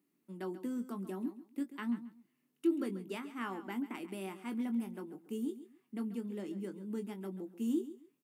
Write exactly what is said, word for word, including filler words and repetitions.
đầu tư con giống, thức ăn. Trung bình giá hào bán tại bè hai mươi lăm nghìn đồng một ký, nông dân lợi nhuận mười nghìn đồng một ký.